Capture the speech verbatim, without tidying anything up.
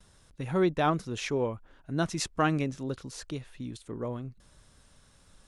They hurried down to the shore, and Natty sprang into the little skiff he used for rowing.